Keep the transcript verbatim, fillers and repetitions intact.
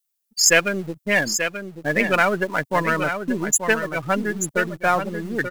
seven to ten. Seven to I think ten. when I was at my former M S P, we spent like one hundred thirty thousand dollars a year